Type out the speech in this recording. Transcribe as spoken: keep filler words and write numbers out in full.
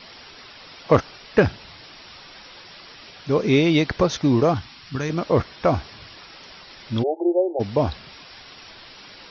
ørte. Da jeg gikk på skolen, ble jeg med ørta. Nå blir jeg mobba.